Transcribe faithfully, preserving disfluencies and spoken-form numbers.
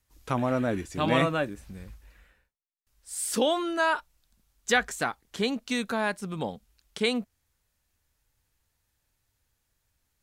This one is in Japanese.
たまらないですよね。たまらないですね。そんな ジャクサ 研究開発部門研